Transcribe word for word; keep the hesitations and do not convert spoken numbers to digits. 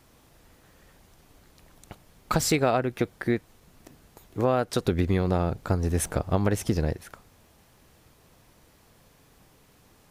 歌詞がある曲はちょっと微妙な感じですか？あんまり好きじゃないですか？